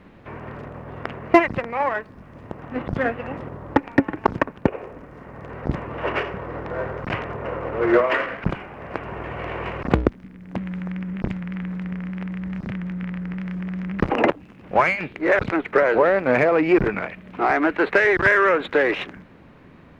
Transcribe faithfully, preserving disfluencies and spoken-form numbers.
Senator Morris, Mister President. There you are. Wayne? Yes, Mister President. Where in the hell are you tonight? I'm at the state railroad station.